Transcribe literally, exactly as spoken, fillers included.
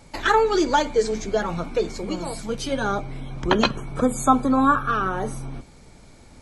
I don't really like this, what you got on her face. So we're going to switch it up. Really put something on her eyes.